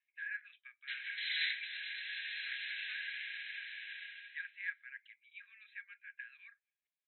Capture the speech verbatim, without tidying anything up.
a los papás actuar, ya sea para que mi hijo no sea maltratador